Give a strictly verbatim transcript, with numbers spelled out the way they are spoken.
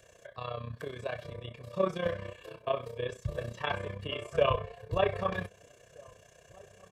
um, who is actually the composer of this fantastic piece. So like, comment,